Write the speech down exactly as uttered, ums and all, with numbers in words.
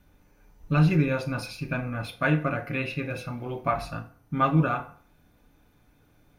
Les idees necessiten un espai per a créixer i desenvolupar-se, madurar.